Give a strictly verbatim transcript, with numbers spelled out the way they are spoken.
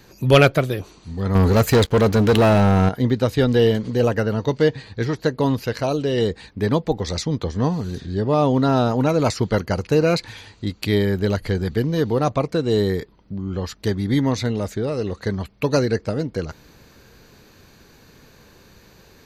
Buenas tardes. Bueno, gracias por atender la invitación de, de la cadena COPE. Es usted concejal de, de no pocos asuntos, ¿no? Lleva una, una de las supercarteras y que de las que depende buena parte de los que vivimos en la ciudad, de los que nos toca directamente la